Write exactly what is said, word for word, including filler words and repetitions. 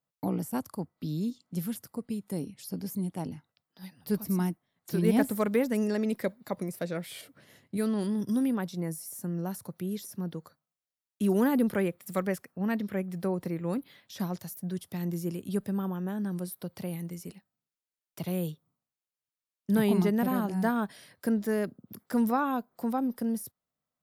au lăsat copii de vârstă copiii tăi și s-au dus în Italia. Tu-ți mai E ca tu vorbești, dar la mine capul mi se face așa. Eu nu, nu, nu-mi imaginez să-mi las copiii și să mă duc. E una din proiecte, îți vorbesc, una din proiecte de două, trei luni și alta să te duci pe ani de zile. Eu pe mama mea n-am văzut-o trei ani de zile. Trei. Noi, acum, în general, da, când cândva, cumva, când mi